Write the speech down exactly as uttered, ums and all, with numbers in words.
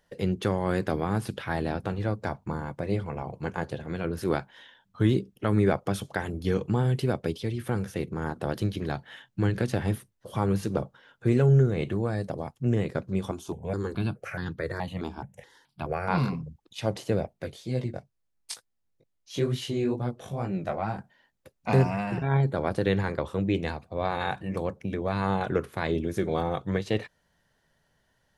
enjoy แต่ว่าสุดท้ายแล้วตอนที่เรากลับมาประเทศของเรามันอาจจะทำให้เรารู้สึกว่าเฮ้ยเรามีแบบประสบการณ์เยอะมากที่แบบไปเที่ยวที่ฝรั่งเศสมาแต่ว่าจริงๆแล้วมันก็จะให้ความรู้สึกแบบเฮ้ยเราเหนื่อยด้วยแต่ว่าเหนื่อยกับมีความสุขด้วยมันก็จะพากันไปได้ใช่ไหมครับแต่ว่าอืมคือชอบที่จะแบบไปเที่ยวที่แบบชิลๆพักผ่อนแต่ว่าอ่เดินได้าแต่ว่าจะเดินทางกับเครื่องบินนะครับเพราะว่ารถหรือว่ารถไฟรู้สึกว่าไม่ใช่